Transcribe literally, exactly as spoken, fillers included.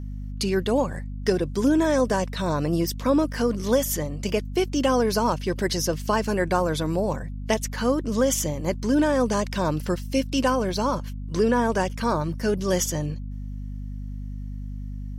to your door. Go to Blue Nile dot com and use promo code LISTEN to get fifty dollars off your purchase of five hundred dollars or more. That's code LISTEN at Blue Nile dot com for fifty dollars off. Blue Nile dot com, code LISTEN.